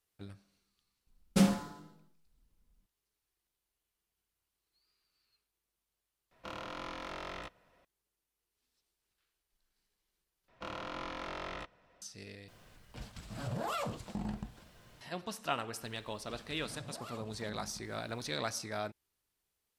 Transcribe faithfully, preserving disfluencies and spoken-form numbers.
Sì. È un po' strana questa mia cosa, perché io ho sempre ascoltato musica classica e la musica classica